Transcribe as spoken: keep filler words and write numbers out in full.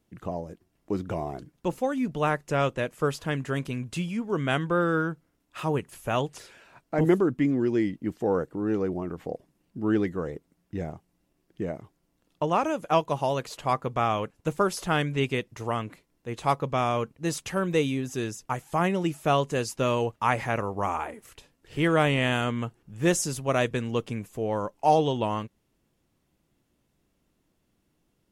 you'd call it, was gone. Before you blacked out that first time drinking, do you remember how it felt? I remember it being really euphoric, really wonderful, really great. Yeah, yeah. A lot of alcoholics talk about the first time they get drunk. They talk about, this term they use is, I finally felt as though I had arrived. Here I am. This is what I've been looking for all along.